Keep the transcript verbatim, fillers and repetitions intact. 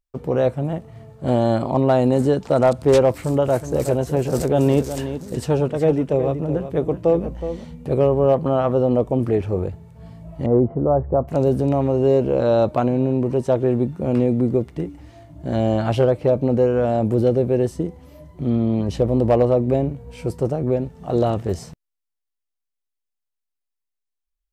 পরে এখানে অনলাইনে যে তারা পের অপশনটা রাখছে এখানে ছয়শো টাকা নিট, এই ছয়শো টাকায় দিতে হবে, আপনাদের পে করতে হবে। পে করার পর আপনার আবেদনটা কমপ্লিট হবে। এই ছিল আজকে আপনাদের জন্য আমাদের পানি উন্নয়ন বোর্ডের চাকরির নিয়োগ বিজ্ঞপ্তি। আশা রাখি আপনাদের বোঝাতে পেরেছি। সে পর্যন্ত ভালো থাকবেন, সুস্থ থাকবেন। আল্লাহ হাফেজ।